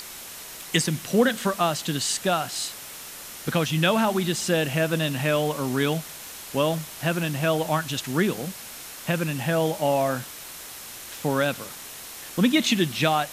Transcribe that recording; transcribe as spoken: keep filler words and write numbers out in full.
it's important for us to discuss, because you know how we just said heaven and hell are real? Well, heaven and hell aren't just real. Heaven and hell are forever. Let me get you to jot